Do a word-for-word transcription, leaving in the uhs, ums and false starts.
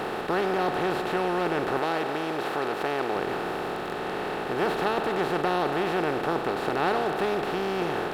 bring up his children and provide means for the family. And this topic is about vision and purpose, and I don't think he